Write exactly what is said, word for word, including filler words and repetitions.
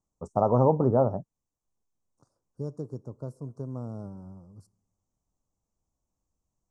Pues está la cosa complicada, ¿eh? Fíjate que tocaste un tema